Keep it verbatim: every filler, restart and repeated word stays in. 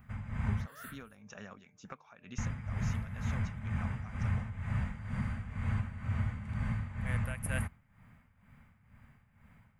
咁首先呢個靚仔有型，只不過係你啲聖鬥市民一廂情願咁大啫。誒，得啫。